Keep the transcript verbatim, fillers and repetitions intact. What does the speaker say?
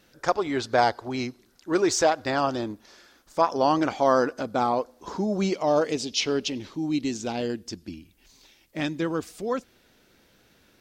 A couple years back, we really sat down and thought long and hard about who we are as a church and who we desired to be. And there were four